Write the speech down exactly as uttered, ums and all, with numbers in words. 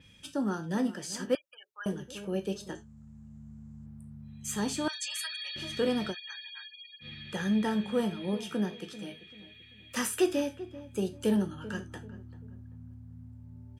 人が何か喋ってる声が聞こえてきた。最初は小さくて聞き取れなかったんだが、だんだん声が大きくなってきて、助けてって言ってるのが分かった。